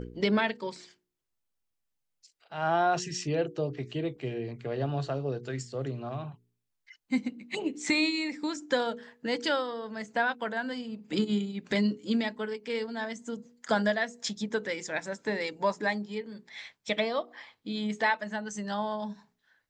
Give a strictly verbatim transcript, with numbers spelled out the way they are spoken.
de Marcos. Ah, sí, cierto, que quiere que, que vayamos a algo de Toy Story, ¿no? Sí, justo. De hecho, me estaba acordando y, y, pen- y me acordé que una vez tú, cuando eras chiquito, te disfrazaste de Buzz Lightyear, creo, y estaba pensando si no.